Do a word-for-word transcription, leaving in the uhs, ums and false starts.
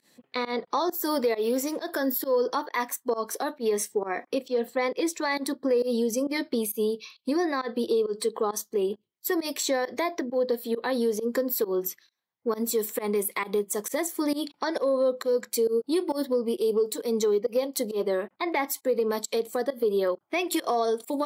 And also they are using a console of Xbox or P S four. If your friend is trying to play using their P C, you will not be able to cross-play. So make sure that the both of you are using consoles. Once your friend is added successfully on Overcooked two, you both will be able to enjoy the game together. And that's pretty much it for the video. Thank you all for watching.